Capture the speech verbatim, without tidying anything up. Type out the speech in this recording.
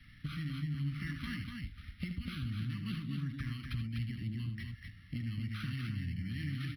fair fight. He put it, that wasn't worked out to make it look, you know, exciting.